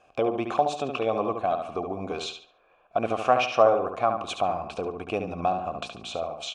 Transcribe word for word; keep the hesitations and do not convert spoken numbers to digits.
They would be constantly on the lookout for the Woongas, and if a fresh trail or a camp was found, they would begin the manhunt themselves.